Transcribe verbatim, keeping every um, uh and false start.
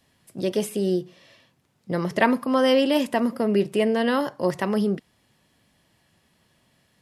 ya que si nos mostramos como débiles, estamos convirtiéndonos o estamos inv-